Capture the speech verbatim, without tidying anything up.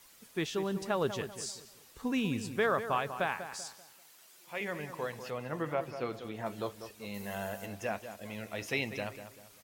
Official intelligence. Please verify facts. Hi, Herman and Corin. So in a number of episodes we have looked in uh, in depth. I mean, I say in depth,